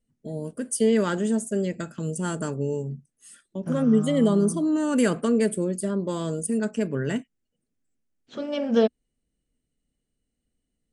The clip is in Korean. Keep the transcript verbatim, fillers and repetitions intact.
어, 그치. 와주셨으니까 감사하다고. 어, 그럼 유진이 너는 아, 선물이 어떤 게 좋을지 한번 생각해 볼래? 손님들